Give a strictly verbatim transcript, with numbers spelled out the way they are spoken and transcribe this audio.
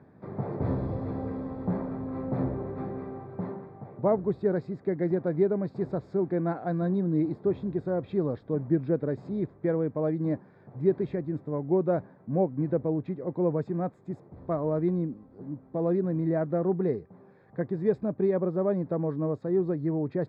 В августе российская газета «Ведомости» со ссылкой на анонимные источники сообщила, что бюджет России в первой половине две тысячи одиннадцатого года мог недополучить около восемнадцати с половиной миллиарда рублей. Как известно, при образовании Таможенного союза его участие